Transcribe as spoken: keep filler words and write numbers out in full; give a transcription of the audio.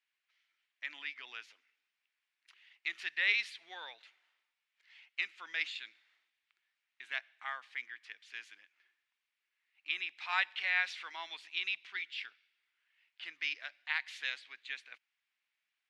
and legalism. In today's world, information is at our fingertips, isn't it? Any podcast from almost any preacher can be accessed with just a